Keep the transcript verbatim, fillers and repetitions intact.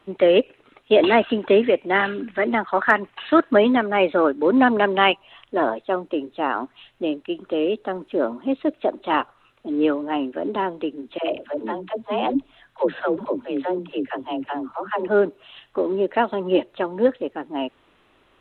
kinh tế. Hiện nay kinh tế Việt Nam vẫn đang khó khăn. Suốt mấy năm nay rồi, bốn năm năm nay là ở trong tình trạng nền kinh tế tăng trưởng hết sức chậm chạp. Nhiều ngành vẫn đang đình trệ, vẫn đang tắc nghẽn. Cuộc sống của người dân thì càng ngày càng khó khăn hơn, cũng như các doanh nghiệp trong nước thì càng ngày